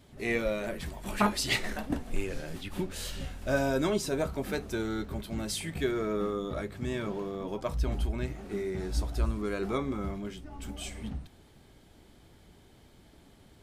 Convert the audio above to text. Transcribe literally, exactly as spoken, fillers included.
Et euh, je me rapproche aussi. Et euh, du coup, euh, non, il s'avère qu'en fait, euh, quand on a su que euh, Acme re repartait en tournée et sortir un nouvel album, euh, moi j'ai tout de suite